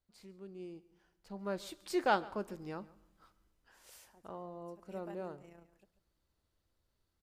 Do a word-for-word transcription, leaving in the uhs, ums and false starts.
질문이 정말 쉽지가 않거든요. 맞아요. 어, 저도 그러면 해봤는데요.